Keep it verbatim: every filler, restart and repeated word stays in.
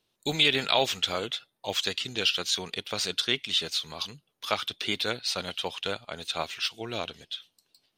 Um ihr den Aufenthalt auf der Kinderstation etwas erträglicher zu machen, brachte Peter seiner Tochter eine Tafel Schokolade mit.